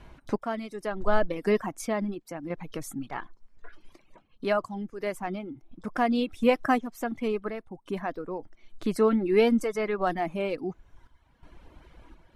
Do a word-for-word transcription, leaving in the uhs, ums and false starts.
북한의 주장과 맥을 같이 하는 입장을 밝혔습니다. 이어 공 부대사는 북한이 비핵화 협상 테이블에 복귀하도록 기존 유엔 제재를 완화해 우